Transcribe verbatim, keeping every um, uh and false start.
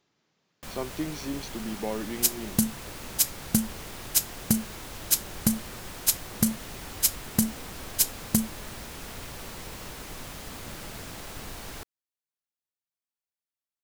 Something seems to be bothering him.